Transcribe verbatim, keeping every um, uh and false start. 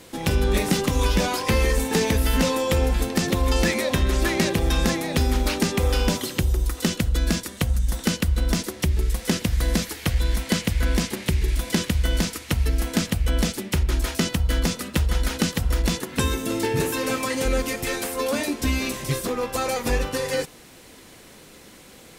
Desde la mañana que pienso en ti y solo para verte.